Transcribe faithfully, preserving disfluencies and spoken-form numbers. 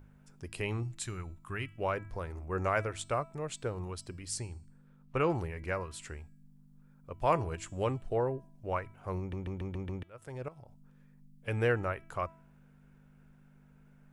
They came to a great wide plain where neither stock nor stone was to be seen, but only a gallows tree, upon which one poor wight hung nothing at all, and their knight caught